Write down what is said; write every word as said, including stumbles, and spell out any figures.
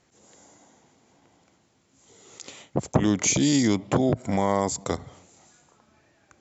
включи ютуб маска